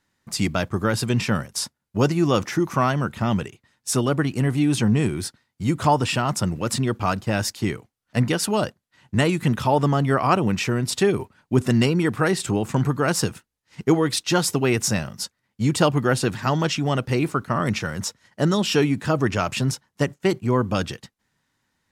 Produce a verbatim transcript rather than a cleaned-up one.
To you by Progressive Insurance. Whether you love true crime or comedy, celebrity interviews or news, you call the shots on what's in your podcast queue. And guess what? Now you can call them on your auto insurance too with the Name Your Price tool from Progressive. It works just the way it sounds. You tell Progressive how much you want to pay for car insurance, and they'll show you coverage options that fit your budget.